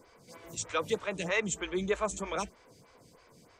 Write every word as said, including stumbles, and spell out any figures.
Ich glaube, hier brennt der Helm. Ich bin wegen dir fast vom Rad.